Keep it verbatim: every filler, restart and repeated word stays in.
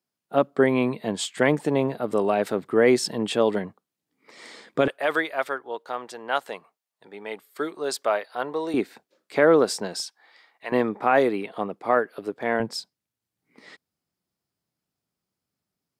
upbringing, and strengthening of the life of grace in children. But every effort will come to nothing and be made fruitless by unbelief, carelessness, and impiety on the part of the parents.